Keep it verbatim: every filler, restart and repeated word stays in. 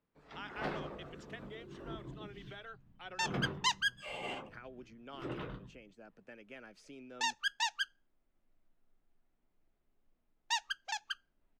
I, I don't know. If it's ten games from now, it's not any better. I don't know. How would you not be able to change that? But then again, I've seen them